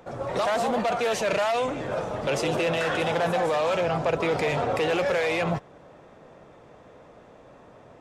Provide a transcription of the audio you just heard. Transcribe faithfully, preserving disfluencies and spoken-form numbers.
Estaba siendo un partido cerrado. Brasil tiene, tiene grandes jugadores, era un partido que, que ya lo preveíamos.